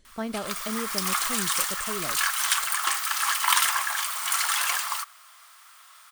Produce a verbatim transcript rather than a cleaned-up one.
Find out if any of them were changed at the tailors.